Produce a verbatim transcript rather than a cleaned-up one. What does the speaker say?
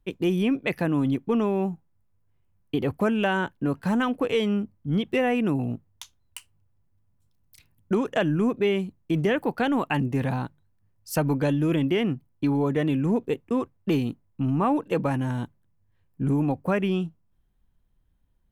e ɗe yimɓe kano nyiɓuno eɗe kolla no kananko'en nyiɓirayno ɗuuɗal luuɓe e nder ko Kano andira sabu gallure nden e woodani luuɓe ɗuuɗɗe mawɗe bana luumo Kwari